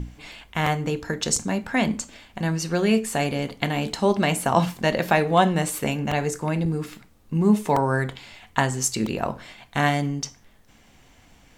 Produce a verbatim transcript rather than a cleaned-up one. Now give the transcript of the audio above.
and they purchased my print. And I was really excited, and I told myself that if I won this thing, that I was going to move move forward as a studio. And